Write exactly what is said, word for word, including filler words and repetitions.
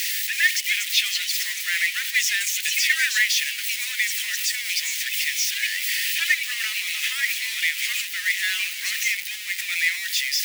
The next bit of children's programming represents the deterioration in the quality of cartoons offered kids today. Having grown up on the high quality of Huckleberry Hound, Rocky and Bullwinkle and the Archies,